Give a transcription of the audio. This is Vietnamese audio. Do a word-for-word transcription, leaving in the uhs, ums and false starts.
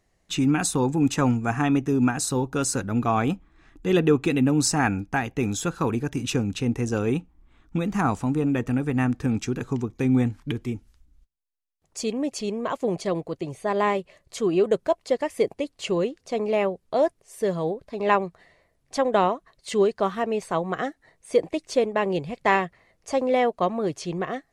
chín mã số vùng trồng và hai mươi tư mã số cơ sở đóng gói. Đây là điều kiện để nông sản tại tỉnh xuất khẩu đi các thị trường trên thế giới. Nguyễn Thảo, phóng viên Đài Tiếng nói Việt Nam thường trú tại khu vực Tây Nguyên, đưa tin. chín mươi chín mã vùng trồng của tỉnh Gia Lai chủ yếu được cấp cho các diện tích chuối, chanh leo, ớt, dưa hấu, thanh long. Trong đó, chuối có hai mươi sáu mã, diện tích trên ba nghìn héc ta, chanh leo có mười chín mã,